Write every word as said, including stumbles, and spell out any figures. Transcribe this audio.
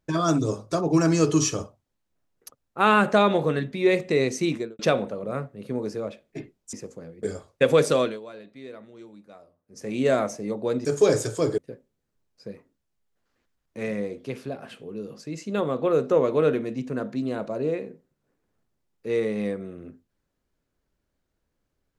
Grabando, estamos con un amigo tuyo. Ah, estábamos con el pibe este, sí, que lo echamos, ¿te acordás? Le dijimos que se vaya. Y se fue, ¿viste? Creo. Se fue solo igual, el pibe era muy ubicado. Enseguida se dio cuenta y Se fue, se fue. creo. se fue. Sí. Eh, qué flash, boludo. Sí, sí, no, me acuerdo de todo. Me acuerdo que le metiste una piña a la pared. Eh,